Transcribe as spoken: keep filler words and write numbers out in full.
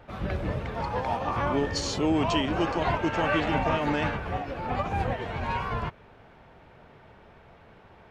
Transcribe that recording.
Looks, oh gee, it looked like, looked like he's going to play on there.